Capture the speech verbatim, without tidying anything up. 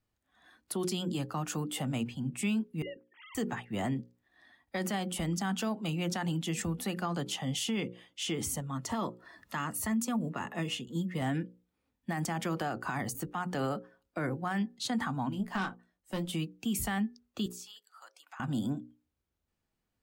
租金也高出全美平均约四百元。而在全加州每月家庭支出最高的城市是 San Mateo， 达三千五百二十一元。南加州的卡尔斯巴德、尔湾、圣塔蒙尼卡分居第三、第七和第八名。